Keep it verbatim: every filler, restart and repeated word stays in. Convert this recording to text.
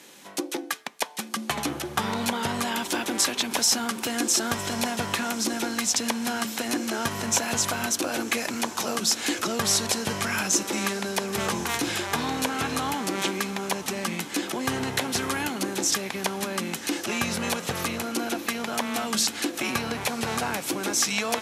All my life I've been searching for something. Something never comes, never leads to nothing. Nothing satisfies, but I'm getting close, closer to the prize at the end of the road. All night long I dream of the day when it comes around and it's taken away. Leaves me with the feeling that I feel the most. Feel it come to life when I see your